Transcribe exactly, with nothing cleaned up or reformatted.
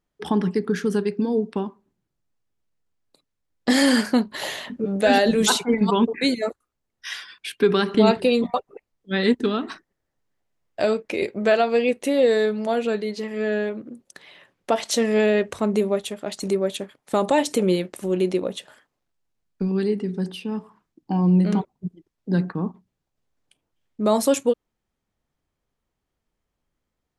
prendre quelque chose avec moi ou pas? Moi, je Bah, peux braquer une logiquement, banque. oui, hein. Je peux braquer une Braquer une banque. banque. Ouais, et toi? Ah, ok. Bah, la vérité, euh, moi, j'allais dire euh, partir euh, prendre des voitures, acheter des voitures. Enfin, pas acheter, mais voler des voitures. Voler des voitures en Mm. étant d'accord. Bah, en soi, je pourrais